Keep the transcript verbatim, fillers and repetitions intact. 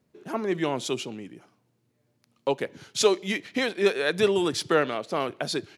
How many of you are on social media? Okay, so you, here's, I did a little experiment. I was telling, I said,